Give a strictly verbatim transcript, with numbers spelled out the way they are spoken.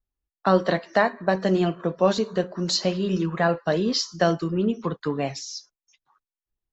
El tractat va tenir el propòsit d'aconseguir lliurar el país del domini portuguès.